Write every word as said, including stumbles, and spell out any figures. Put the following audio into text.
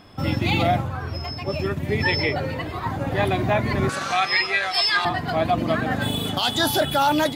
जो है वो तुरंत फ्री देके क्या लगता है कि नवी सरकार जी है अपना फायदा पूरा कर? अज सरकार ने